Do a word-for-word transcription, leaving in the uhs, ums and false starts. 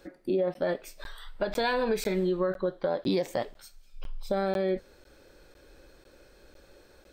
E F X. But today I'm going to be showing you work with the E F X. So